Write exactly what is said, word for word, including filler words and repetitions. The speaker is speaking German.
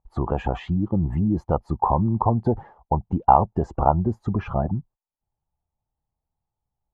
zu recherchieren, wie es dazu kommen konnte und die Art des Brandes zu beschreiben?